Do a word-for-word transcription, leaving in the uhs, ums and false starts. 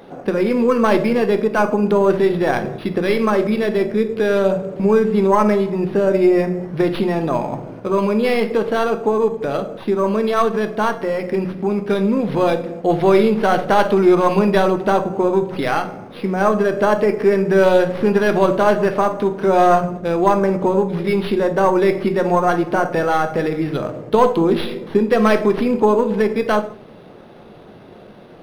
Trăim mult mai bine decât acum douăzeci de ani și trăim mai bine decât uh, mulți din oamenii din țări vecine nouă. România este o țară coruptă și românii au dreptate când spun că nu văd o voință a statului român de a lupta cu corupția și mai au dreptate când uh, sunt revoltați de faptul că uh, oameni corupți vin și le dau lecții de moralitate la televizor. Totuși, suntem mai puțin corupți decât a